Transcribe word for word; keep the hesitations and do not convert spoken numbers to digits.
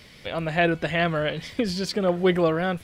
on the head with the hammer, and he's just gonna wiggle around.